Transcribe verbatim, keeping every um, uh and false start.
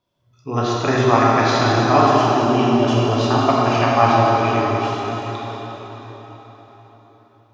Les tres barraques centrals es podien desplaçar per deixar pas als vaixells.